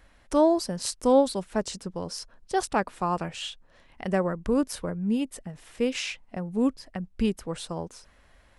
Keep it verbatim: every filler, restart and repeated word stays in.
stalls and stalls of vegetables, just like Father's, and there were booths where meat and fish and wood and peat were sold.